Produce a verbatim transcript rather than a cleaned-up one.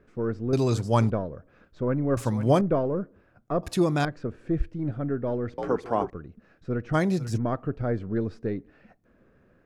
for as little as one dollar. So anywhere from one dollar up to a max of fifteen hundred dollars per property. So they're trying to democratize real estate.